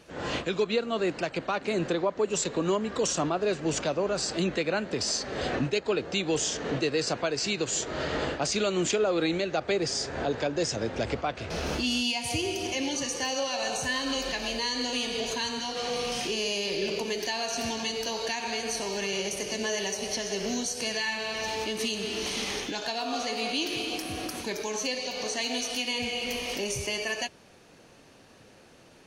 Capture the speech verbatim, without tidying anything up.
El gobierno de Tlaquepaque entregó apoyos económicos a madres buscadoras e integrantes de colectivos de desaparecidos. Así lo anunció Laura Imelda Pérez, alcaldesa de Tlaquepaque. Y así hemos estado avanzando y caminando y empujando, eh, lo comentaba hace un momento Carmen sobre este tema de las fichas de búsqueda, en fin, lo acabamos de vivir, que por cierto, pues ahí nos quieren este, tratar.